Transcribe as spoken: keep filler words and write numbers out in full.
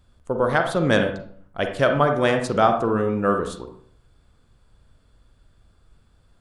For perhaps a minute, I kept my glance about the room nervously.